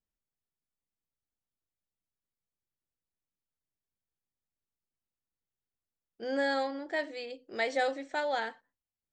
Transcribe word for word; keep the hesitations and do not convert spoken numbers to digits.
Não, nunca vi, mas já ouvi falar.